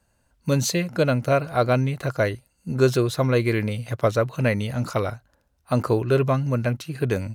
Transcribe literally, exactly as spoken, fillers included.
मोनसे गोनांथार आगाननि थाखाय गोजौ सामलायगिरिनि हेफाजाब होनायनि आंखालआ आंखौ लोरबां मोन्दांथि होदों।